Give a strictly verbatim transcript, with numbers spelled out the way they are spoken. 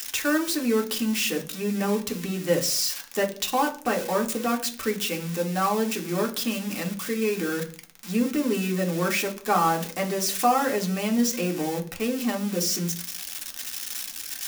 terms of your kingship you know to be this, that taught by orthodox preaching the knowledge of your King and Creator, you believe and worship God, and as far as man is able, pay him the sin-